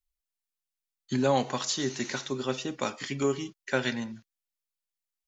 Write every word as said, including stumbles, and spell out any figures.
Il a en partie été cartographié par Grigori Karelin.